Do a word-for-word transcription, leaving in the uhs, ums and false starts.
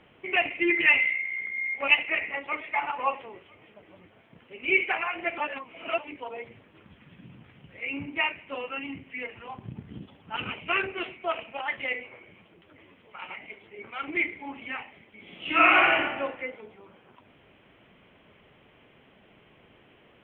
invencibles por el defensor de calabozos. En Instagram de Calabozos veis. Venga todo el infierno arrasando estos valles para que teman mi furia y lloren lo que yo lloro.